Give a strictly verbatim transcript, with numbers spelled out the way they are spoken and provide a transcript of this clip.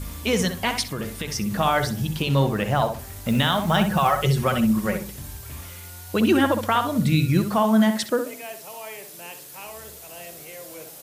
is an expert at fixing cars, and he came over to help, and now my car is running great. When you have a problem, do you call an expert?